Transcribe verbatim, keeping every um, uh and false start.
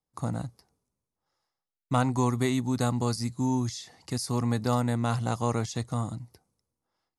کند. من گربه ای بودم بازیگوش که سرمدان محلقا را شکاند.